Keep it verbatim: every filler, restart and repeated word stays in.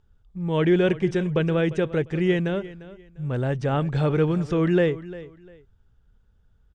Modular kitchen बनवायच्या प्रक्रियेनं मला जाम घाबरवून सोडलंय.